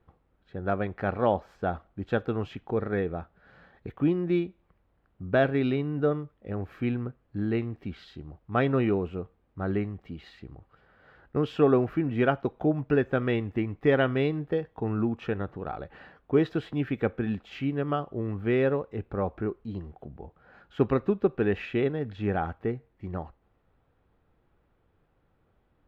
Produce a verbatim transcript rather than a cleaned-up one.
si andava in carrozza, di certo non si correva, e quindi Barry Lyndon è un film lentissimo, mai noioso, ma lentissimo. Non solo, è un film girato completamente, interamente con luce naturale. Questo significa per il cinema un vero e proprio incubo, soprattutto per le scene girate di notte.